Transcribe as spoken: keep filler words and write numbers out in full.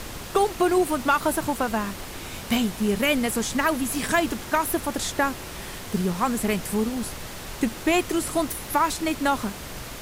kumpen auf und machen sich auf den Weg. Beide rennen so schnell wie sie können durch die Gassen der Stadt. Der Johannes rennt voraus. Der Petrus kommt fast nicht nach.